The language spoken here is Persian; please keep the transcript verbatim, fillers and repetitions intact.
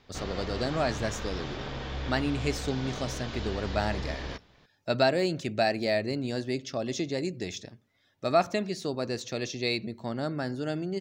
مسابقه دادن رو از دست داده بودم. من این حس رو میخواستم که دوباره برگرده و برای اینکه برگرده نیاز به یک چالش جدید داشتم. و وقتی هم که صحبت از چالش جدید میکنم منظورم اینه